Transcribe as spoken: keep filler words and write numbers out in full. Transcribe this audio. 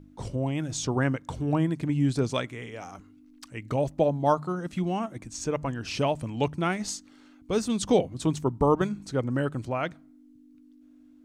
coin, a ceramic coin. It can be used as like a, uh, a golf ball marker if you want. It could sit up on your shelf and look nice. But this one's cool. This one's for bourbon. It's got an American flag.